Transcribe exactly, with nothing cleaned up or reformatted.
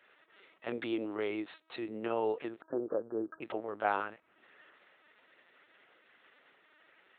and being raised to know and think that those people were bad.